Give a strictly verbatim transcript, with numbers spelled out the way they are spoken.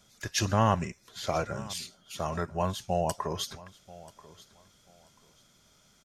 The tsunami sirens sounded once more across the